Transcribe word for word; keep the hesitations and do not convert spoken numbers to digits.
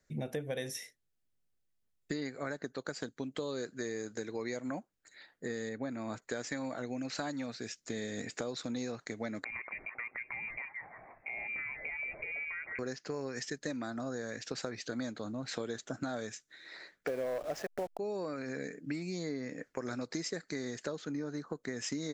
¿Y no te parece? Sí, ahora que tocas el punto de- de- del gobierno, eh, bueno, hasta hace un- algunos años, este, Estados Unidos, que bueno, sobre esto, este tema, ¿no? De estos avistamientos, ¿no? Sobre estas naves. Pero hace poco eh, vi eh, por las noticias que Estados Unidos dijo que sí,